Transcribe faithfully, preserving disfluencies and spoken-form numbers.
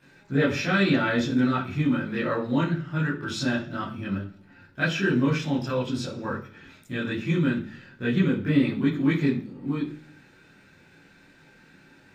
They have shiny eyes and they're not human. They are one hundred percent not human. That's your emotional intelligence at work. You know, the human, the human being, we, we could, we,